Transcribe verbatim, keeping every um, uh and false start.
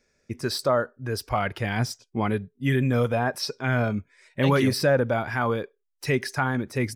to start this podcast. Wanted you to know that. Um, and Thank what you. you said about how it takes time, it takes